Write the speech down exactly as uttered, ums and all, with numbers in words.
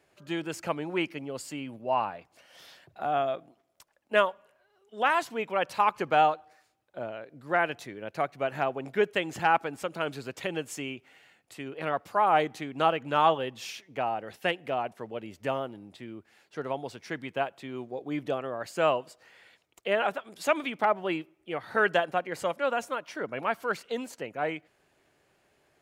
do this coming week, and you'll see why. Uh, now, last week when I talked about uh, gratitude, I talked about how when good things happen, sometimes there's a tendency to, in our pride, to not acknowledge God or thank God for what he's done and to sort of almost attribute that to what we've done or ourselves. And I th- some of you probably you know, heard that and thought to yourself, no, that's not true. Like my first instinct, I